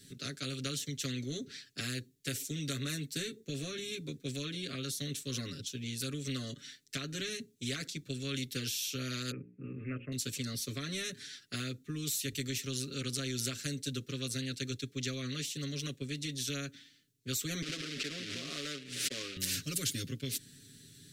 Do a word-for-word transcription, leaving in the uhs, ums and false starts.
tak, ale w dalszym ciągu e, te fundamenty powoli, bo powoli, ale są tworzone, czyli zarówno kadry, jak i powoli też e, znaczące finansowanie, e, plus jakiegoś roz, rodzaju zachęty do prowadzenia tego typu działalności. No można powiedzieć, że wiosłujemy w dobrym kierunku, ale wolno. Ale właśnie, a propos